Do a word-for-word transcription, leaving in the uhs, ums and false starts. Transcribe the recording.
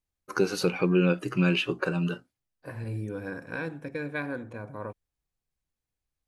قصص الحب اللي ما بتكملش والكلام ده. ايوه، آه انت كده فعلا انت هتعرف.